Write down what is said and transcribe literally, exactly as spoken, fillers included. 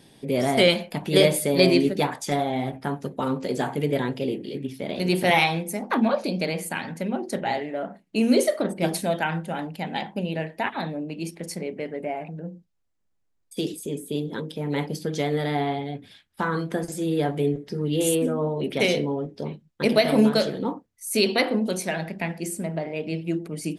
vedere, Sì, capire le, se le gli dif- piace tanto quanto, esatto, e vedere anche le, le le differenze. differenze. Ah, molto interessante, molto bello. I musical Sì, piacciono tanto anche a me, quindi in realtà non mi dispiacerebbe vederlo. sì, sì, sì, anche a me questo genere fantasy, avventuriero, mi piace Sì. molto, E anche a poi te immagino, comunque, no? sì, poi comunque c'erano anche tantissime belle review positive